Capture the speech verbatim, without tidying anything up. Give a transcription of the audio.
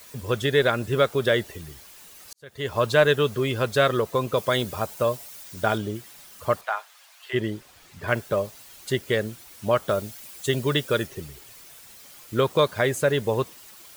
भोजी रांधिबाकू जाइथिली। सेठी हजार रु दुई हजार लोकंक पई भात डाली खटा खीरी घांट चिकेन मटन चिंगुड़ी करिथिली। लोक खाई सारी बहुत